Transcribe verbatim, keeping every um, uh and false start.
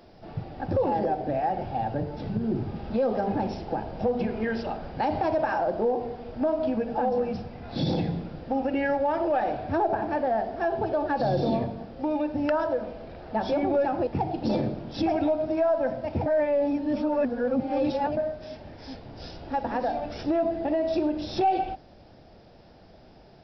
had a bad habit too. 也有个坏习惯。Hold your ears up. 来，大家把耳朵。Monkey would always move an ear one way. 他会把他的，他会挥动他的耳朵。Move it the other. 两边互相会看一边。She would look the other. Hurry, this one. 他把他的 sniff, and then she would shake.